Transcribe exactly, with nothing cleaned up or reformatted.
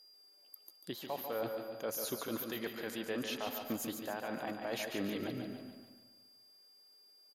Ich hoffe, dass zukünftige Präsidentschaften sich daran ein Beispiel nehmen.